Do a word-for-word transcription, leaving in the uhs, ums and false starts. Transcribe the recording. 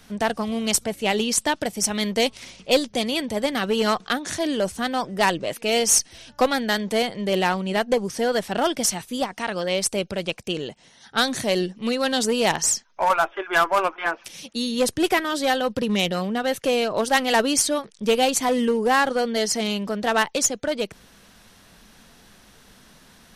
contar con un especialista, precisamente el teniente de navío Ángel Lozano Gálvez, que es comandante de la unidad de buceo de Ferrol, que se hacía a cargo de este proyectil. Ángel, muy buenos días. Hola Silvia, buenos días. Y explícanos ya lo primero, una vez que os dan el aviso, llegáis al lugar donde se encontraba ese proyectil.